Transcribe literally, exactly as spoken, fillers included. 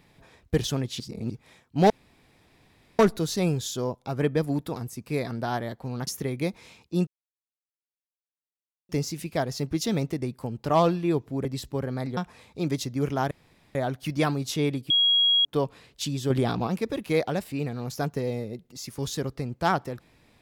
persone cisgeni. Mo- molto senso avrebbe avuto, anziché andare con una streghe, intensificare semplicemente dei controlli oppure disporre meglio, invece di urlare al chiudiamo i cieli, ci isoliamo, anche perché alla fine, nonostante si fossero tentate